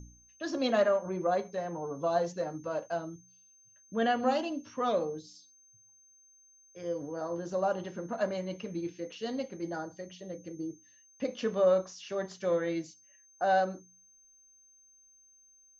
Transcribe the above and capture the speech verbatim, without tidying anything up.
Doesn't mean I don't rewrite them or revise them, but um, when I'm writing prose, it, well, there's a lot of different, I mean, it can be fiction, it can be nonfiction, it can be picture books, short stories. Um,